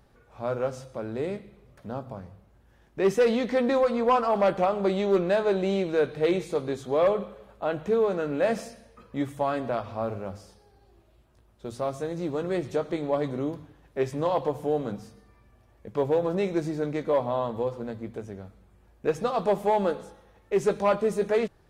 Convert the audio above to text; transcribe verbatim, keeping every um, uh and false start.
हर रस पल्ले ना पाए. They say you can do what you want on my tongue, but you will never leave the taste of this world until and unless you find that har ras. So Satsang when we're jumping Waheguru, it's not a performance. A performance nahi ki tusi sun ke kaho haan bahut sona kirtan sega. That's not a performance. It's a participation.